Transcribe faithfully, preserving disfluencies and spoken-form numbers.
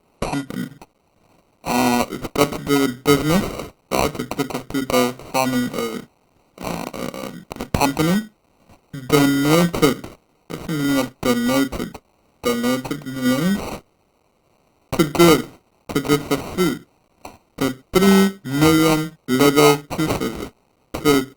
А, это как дождёт, да, это самым company denoted, that's the meaning of denoted, denoted means produce, produce a food, the three million Lego pieces, the